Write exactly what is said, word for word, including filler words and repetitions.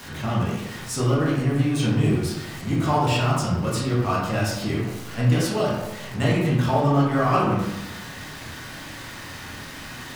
Comedy, celebrity interviews, or news. You call the shots on what's in your podcast queue. And guess what? Now you can call them on your auto